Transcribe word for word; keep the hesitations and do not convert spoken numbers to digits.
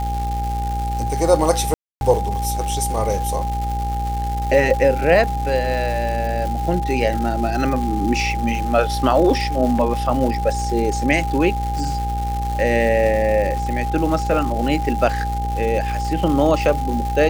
انت كده مالكش في برضه، ما تحبش تسمع راب صح؟ آه الراب آه ما كنت يعني ما, ما انا ما مش, مش ما بسمعوش وما بفهموش، بس سمعت ويجز. آه سمعت له مثلا اغنيه البخت. آه حسيته ان هو شاب مجتهد